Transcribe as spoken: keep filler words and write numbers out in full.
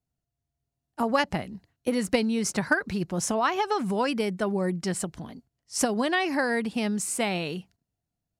a weapon. It has been used to hurt people. So I have avoided the word discipline. So when I heard him say